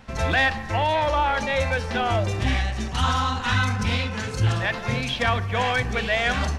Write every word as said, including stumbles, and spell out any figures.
Let all our neighbors know. Let all our neighbors know that we shall join with them